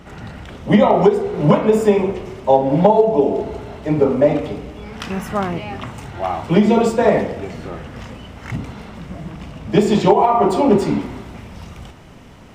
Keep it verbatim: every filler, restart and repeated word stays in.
We are witnessing a mogul in the making. That's right. Wow. Please understand. Yes, sir. This is your opportunity